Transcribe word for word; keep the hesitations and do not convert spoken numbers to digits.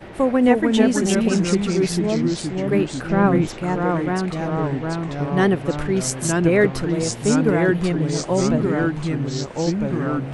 For whenever, For whenever Jesus came to Jerusalem, Jerusalem great crowds gathered around him. None of the priests dared to lay a finger on him in the open.